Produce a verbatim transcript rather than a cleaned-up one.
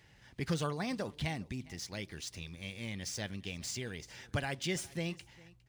because Orlando can beat this Lakers team in, in a seven-game series. But I just think